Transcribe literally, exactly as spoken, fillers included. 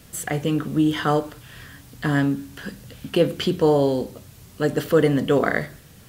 I think we help um, p- give people like the foot in the door.